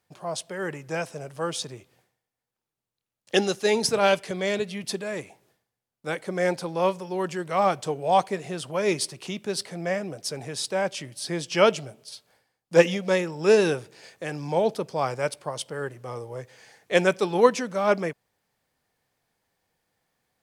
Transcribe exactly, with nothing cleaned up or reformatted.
and prosperity, death and adversity. In the things that I have commanded you today, that command to love the Lord your God, to walk in his ways, to keep his commandments and his statutes, his judgments, that you may live and multiply. That's prosperity, by the way. And that the Lord your God may